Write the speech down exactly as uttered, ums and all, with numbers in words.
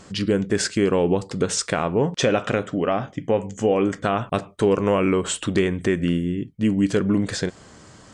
giganteschi robot da scavo. C'è la creatura tipo avvolta attorno allo studente di, di Witherbloom che se ne